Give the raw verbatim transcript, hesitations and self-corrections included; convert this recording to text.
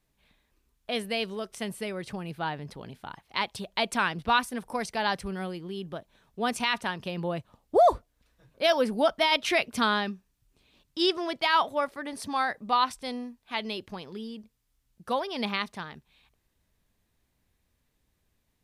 as they've looked since they were twenty-five and twenty-five at t- at times. Boston, of course, got out to an early lead, but once halftime came, boy, woo, it was whoop that trick time. Even without Horford and Smart, Boston had an eight-point lead going into halftime.